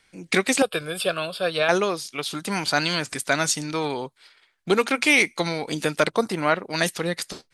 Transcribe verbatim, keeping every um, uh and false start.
Creo que es la tendencia, ¿no? O sea, ya los, los últimos animes que están haciendo. Bueno, creo que como intentar continuar una historia que